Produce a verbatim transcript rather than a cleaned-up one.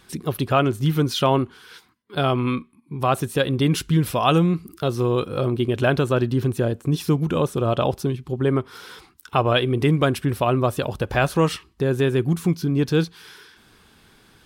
auf die Cardinals Defense schauen, ähm, war es jetzt ja in den Spielen vor allem, also ähm, gegen Atlanta sah die Defense ja jetzt nicht so gut aus oder hatte auch ziemlich Probleme, aber eben in den beiden Spielen vor allem war es ja auch der Pass Rush, der sehr, sehr gut funktioniert hat.